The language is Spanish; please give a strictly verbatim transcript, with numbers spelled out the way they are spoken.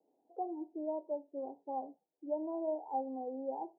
Es conocida por su bazar, lleno de armerías